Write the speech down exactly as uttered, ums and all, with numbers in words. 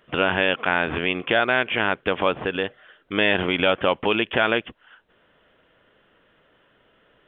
راه قزوین کرج حد فاصله مهرویلا تا پل کلک